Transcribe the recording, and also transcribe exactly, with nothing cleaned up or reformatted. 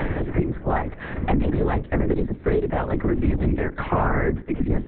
seems like, and maybe like everybody's afraid about like revealing their cards because yes,